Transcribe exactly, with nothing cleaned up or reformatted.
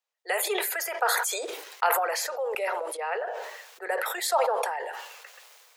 La ville faisait partie, avant la Seconde Guerre mondiale, de la Prusse orientale.